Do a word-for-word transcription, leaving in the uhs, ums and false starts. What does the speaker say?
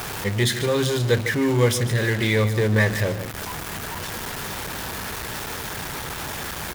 It discloses the true versatility of their method.